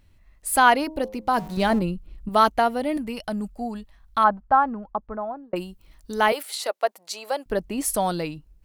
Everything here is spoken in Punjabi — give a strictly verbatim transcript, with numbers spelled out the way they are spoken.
ਸਾਰੇ ਪ੍ਰਤੀਭਾਗੀਆਂ ਨੇ ਵਾਤਾਵਰਣ ਦੇ ਅਨੁਕੂਲ ਆਦਤਾਂ ਨੂੰ ਅਪਣਾਉਣ ਲਈ ਲਾਈਫ ਸ਼ਪਥ ਜੀਵਨ ਪ੍ਰਤੀ ਸਹੁੰ ਲਈ।